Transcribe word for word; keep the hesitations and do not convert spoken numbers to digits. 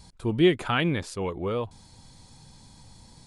'Twill be a kindness, so it will.